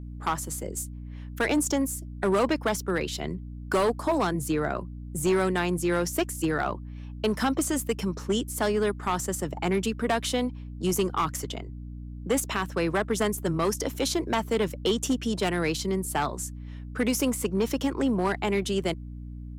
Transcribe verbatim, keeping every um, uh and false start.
processes. For instance, aerobic respiration, Go colon zero, zero nine zero six zero, encompasses the complete cellular process of energy production using oxygen. This pathway represents the most efficient method of A T P generation in cells, producing significantly more energy than